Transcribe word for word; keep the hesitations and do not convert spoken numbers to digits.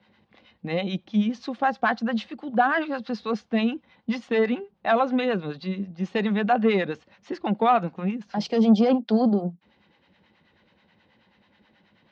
né, e que isso faz parte da dificuldade que as pessoas têm de serem elas mesmas, de de serem verdadeiras. Vocês concordam com isso? Acho que hoje em dia em tudo